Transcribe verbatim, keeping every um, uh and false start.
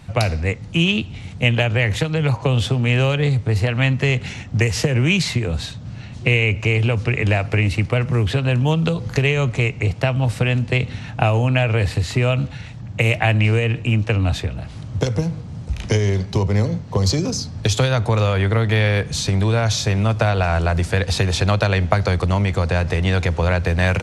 parte. Y en la reacción de los consumidores, especialmente de servicios, eh, que es lo, la principal producción del mundo, creo que estamos frente a una recesión eh, a nivel internacional. Pepe, eh, ¿tu opinión? ¿Coincides? Estoy de acuerdo. Yo creo que sin duda se nota, la, la se, se nota el impacto económico que ha tenido, que podrá tener